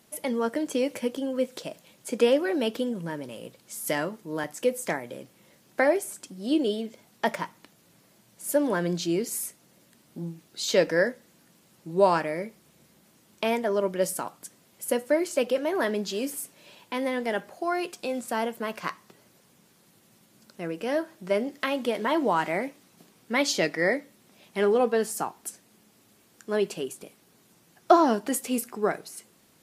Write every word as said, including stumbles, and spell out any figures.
And welcome to Cooking with Kit. Today we're making lemonade, so let's get started. First, you need a cup, some lemon juice, sugar, water, and a little bit of salt. So first I get my lemon juice, and then I'm going to pour it inside of my cup. There we go. Then I get my water, my sugar, and a little bit of salt. Let me taste it. Oh, this tastes gross.